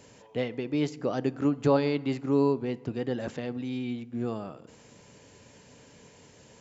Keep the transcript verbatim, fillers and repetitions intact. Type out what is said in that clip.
Then maybe got other group join this group then together like family you know